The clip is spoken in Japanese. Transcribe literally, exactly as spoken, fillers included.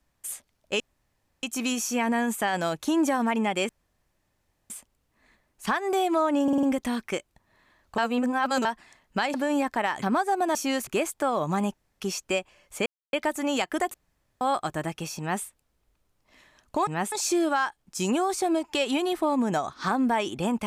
エイチビーシー アナウンサーの金城まりなです。サンデーモーニングトーク。この番組は毎分野からさまざまなゲストをお招きして生活に役立つをお届けします。今週は事業者向けユニフォームの販売・レンタ